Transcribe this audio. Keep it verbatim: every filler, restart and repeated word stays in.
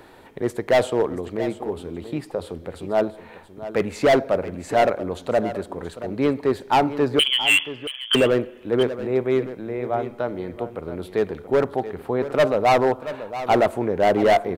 En este caso, los médicos legistas o el personal pericial para realizar los trámites correspondientes antes de el levantamiento, perdón usted, del cuerpo que fue trasladado a la funeraria